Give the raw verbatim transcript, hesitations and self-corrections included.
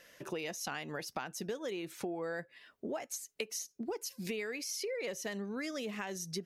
assign responsibility for what's ex- what's very serious and really has